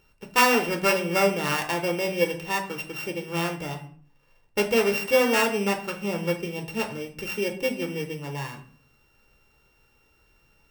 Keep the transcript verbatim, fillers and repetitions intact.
The fires were burning low now, although many of the trappers were sitting round them. But they were still loud enough for him, looking intently, to see a figure moving along.